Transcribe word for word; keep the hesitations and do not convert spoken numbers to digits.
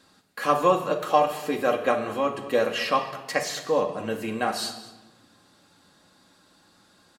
Cafodd y corff ei ddarganfod ger siop Tesco yn y ddinas.